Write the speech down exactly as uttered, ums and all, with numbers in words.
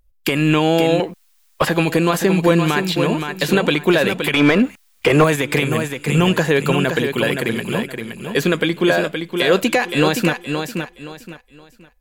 que no... Que no o sea, como que no hacen o sea, buen, no match, hacen buen match, ¿no? Es una película es una de peli- crimen que no es de crimen. No es de crimen. Nunca se ve como Nunca una película, de, como de, crimen, una película ¿no? de crimen, ¿no? Es una película, es una película erótica, erótica, no es una... No es una, no es una, no es una